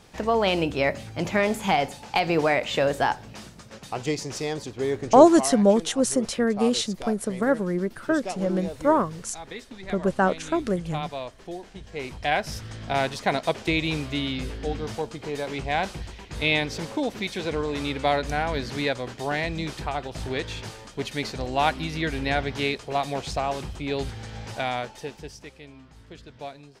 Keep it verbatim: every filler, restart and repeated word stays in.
landing gear and turns heads everywhere it shows up. I'm Jason Sams with Radio Control. All the tumultuous interrogation points of reverie recurred to him in throngs, uh, but without troubling him. four P K S, uh, just kind of updating the older four P K that we had. And some cool features that are really neat about it now is we have a brand new toggle switch, which makes it a lot easier to navigate, a lot more solid field uh, to, to stick and push the buttons.